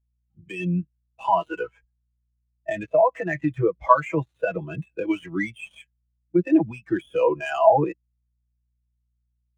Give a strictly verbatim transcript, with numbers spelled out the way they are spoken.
been positive. And it's all connected to a partial settlement that was reached within a week or so now